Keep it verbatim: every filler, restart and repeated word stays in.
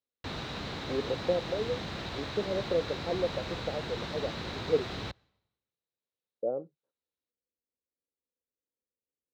ويحطها بميه ويسيبها مثلا في الحله بتاع ست ساعات ولا حاجه عشان تتهري. تمام؟